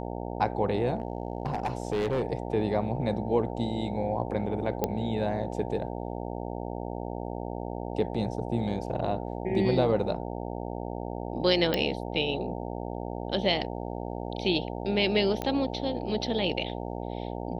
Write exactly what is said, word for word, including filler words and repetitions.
a Corea a hacer, este, digamos, networking o aprender de la comida, etcétera. ¿Qué piensas? Dime, o sea, dime la Mm, verdad. bueno, este, o sea, sí, me, me gusta mucho, mucho la idea.